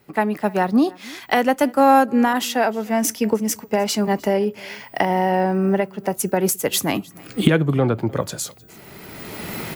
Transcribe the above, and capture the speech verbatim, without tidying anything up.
kawiarni, dlatego nasze obowiązki głównie skupiają się na tej um, rekrutacji baristycznej. I jak wygląda ten proces?